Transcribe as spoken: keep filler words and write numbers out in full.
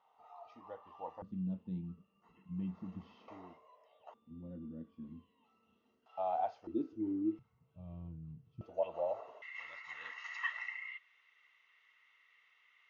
shoot right before. Pressing nothing makes it just shoot in whatever direction. Uh, as for this move, um, shoot the water well.